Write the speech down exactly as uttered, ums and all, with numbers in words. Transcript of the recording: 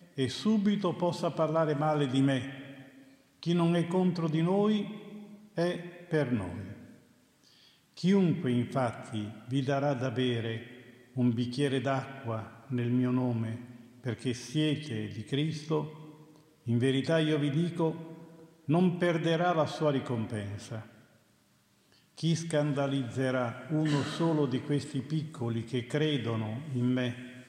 e subito possa parlare male di me. Chi non è contro di noi è per noi. Chiunque infatti vi darà da bere un bicchiere d'acqua nel mio nome perché siete di Cristo, in verità io vi dico, non perderà la sua ricompensa. Chi scandalizzerà uno solo di questi piccoli che credono in me